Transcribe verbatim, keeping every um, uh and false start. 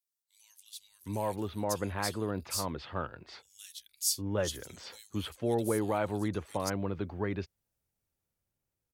Marvelous Marvin Hagler and Thomas Hearns. Legends, whose four-way rivalry defined one of the greatest